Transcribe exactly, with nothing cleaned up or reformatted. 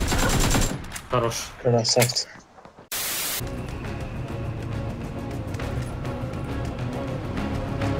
Хорош. Красавцы.